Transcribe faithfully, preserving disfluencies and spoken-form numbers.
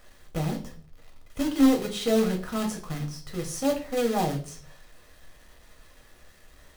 that, thinking it would show her consequence to assert her rights,